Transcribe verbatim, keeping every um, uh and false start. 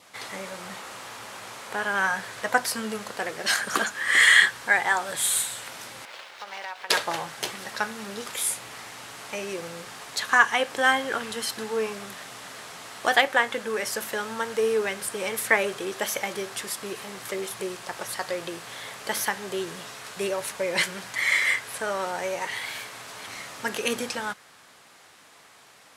Ayun. Para, dapat sundin ko talaga. Or else, pamahirapan ako in the coming weeks. Ayun. Tsaka, I plan on just doing, what I plan to do is to film Monday, Wednesday, and Friday. Tapos edit Tuesday and Thursday. Tapos Saturday. Tapos Sunday. Day off ko yun. So, yeah. Mag-edit lang ako.